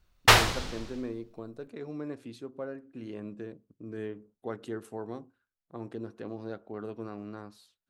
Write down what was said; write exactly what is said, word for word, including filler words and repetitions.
Y de repente me di cuenta que es un beneficio para el cliente de cualquier forma, aunque no estemos de acuerdo con algunas